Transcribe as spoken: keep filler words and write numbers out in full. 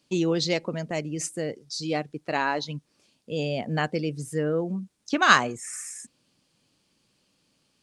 e hoje é comentarista de arbitragem, eh, na televisão. Que mais?